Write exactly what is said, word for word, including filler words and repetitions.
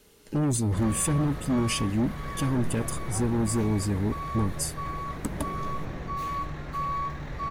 onze rue Fernand Pinault Chailloux, quarante-quatre, zéro zéro zéro, Nantes